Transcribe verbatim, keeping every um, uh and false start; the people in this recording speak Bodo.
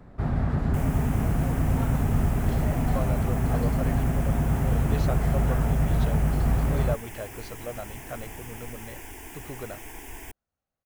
बे सानफ्रोमबोनि बिजों मैला मैथा गोसारलानानै थानायखौ नुनो मोननाया दुखु गोनां।